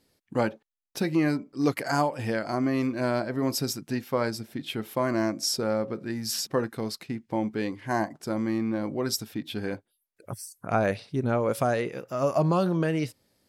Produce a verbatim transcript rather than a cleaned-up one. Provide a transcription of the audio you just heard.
Right. Taking a look out here, I mean, uh, everyone says that DeFi is the future of finance, uh, but these protocols keep on being hacked. I mean, uh, what is the future here? I, you know, if I, uh, among many